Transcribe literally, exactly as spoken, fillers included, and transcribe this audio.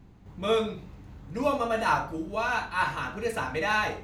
มึงน่วมมามาด่ากูว่าอาหารผู้โดยสารไม่ได้